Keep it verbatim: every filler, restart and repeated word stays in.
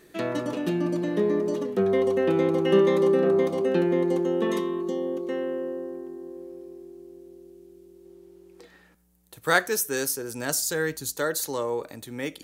To practice this, it is necessary to start slow and to make